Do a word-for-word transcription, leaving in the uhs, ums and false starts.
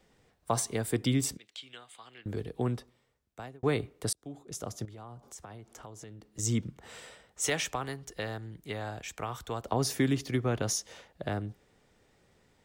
was er für Deals mit China verhandeln würde. Und by the way, das Buch ist aus dem Jahr zweitausendsieben. Sehr spannend. Ähm, er sprach dort ausführlich darüber, dass ähm,